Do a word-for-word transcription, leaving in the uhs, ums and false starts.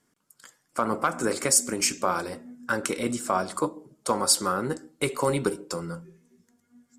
Fanno parte del cast principale anche Edie Falco, Thomas Mann e Connie Britton.